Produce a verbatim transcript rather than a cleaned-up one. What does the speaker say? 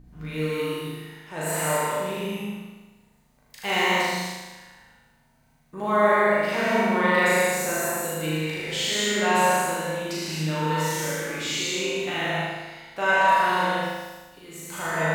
really has helped me. And more, having more, I guess, a sense of the big picture, less of the need to be noticed or appreciated, and that kind of is part of